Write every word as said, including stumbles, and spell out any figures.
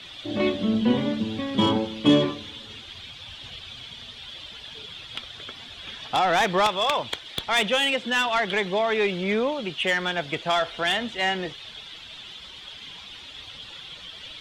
All right, bravo. All right, joining us now are Gregorio Yu, the chairman of Guitar Friends, and